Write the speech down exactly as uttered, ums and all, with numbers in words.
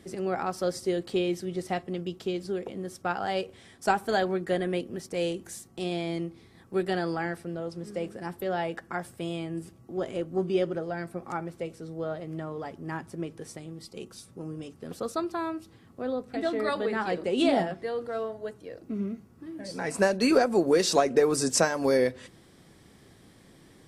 And we're also still kids. We just happen to be kids who are in the spotlight. So I feel like we're going to make mistakes, and we're going to learn from those mistakes. And I feel like our fans will, will be able to learn from our mistakes as well and know, like, not to make the same mistakes when we make them. So sometimes we're a little pressured, they'll grow but with not you. like that. Yeah. yeah. They'll grow with you. Mm-hmm. Nice. Nice. Now, do you ever wish, like, there was a time where